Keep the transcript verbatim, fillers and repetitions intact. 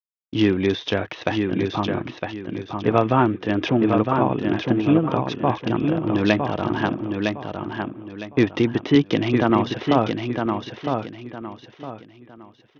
Julius strök svetten i pannan. Det var varmt i den trånga lokalen efter en hel dags bakande och nu längtade han hem. Nu längtade han hem. Ute i butiken hängde han av sig för.